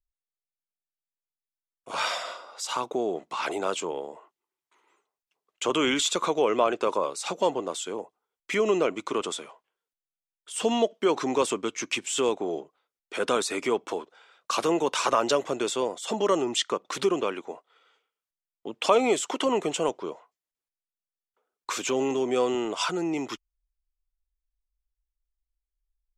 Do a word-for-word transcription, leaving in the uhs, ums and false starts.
사고 많이 나죠. 저도 일 시작하고 얼마 안 있다가 사고 한 번 났어요. 비 오는 날 미끄러져서요. 손목뼈 금가서 몇 주 깁스하고 배달 세 개 엎어 가던 거 다 난장판 돼서 선불한 음식값 그대로 날리고 어, 다행히 스쿠터는 괜찮았고요. 그 정도면 하느님 부...